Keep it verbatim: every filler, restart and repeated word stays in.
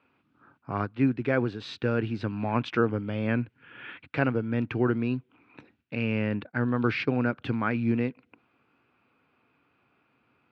Uh, dude, the guy was a stud. He's a monster of a man, kind of a mentor to me. And I remember showing up to my unit